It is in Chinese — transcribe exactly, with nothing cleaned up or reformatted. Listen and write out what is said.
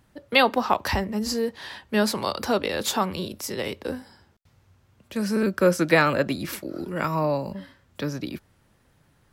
没有不好看，但是没有什么特别的创意之类的，就是各式各样的礼服，然后就是礼服。